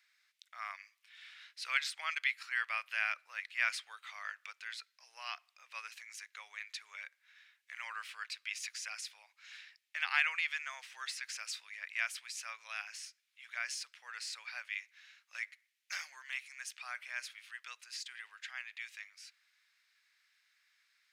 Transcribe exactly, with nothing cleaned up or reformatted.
Um, so I just wanted to be clear about that. Like, yes, work hard, but there's a lot of other things that go into it in order for it to be successful. And I don't even know if we're successful yet. Yes, we sell glass. You guys support us so heavy. Like, we're making this podcast. We've rebuilt this studio. We're trying to do things.